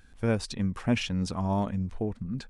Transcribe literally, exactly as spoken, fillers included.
First impressions are important.